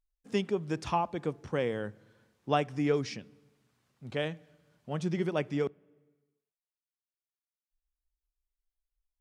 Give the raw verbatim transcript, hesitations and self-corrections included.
think of the topic of prayer like the ocean, okay? I want you to think of it like the ocean.